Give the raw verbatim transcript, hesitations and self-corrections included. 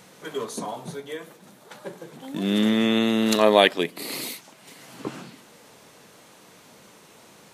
I'm gonna do a Psalms again. Mmm, unlikely.